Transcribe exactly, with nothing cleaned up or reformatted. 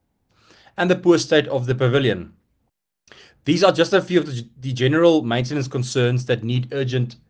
and the poor state of the pavilion. These are just a few of the, the general maintenance concerns that need urgent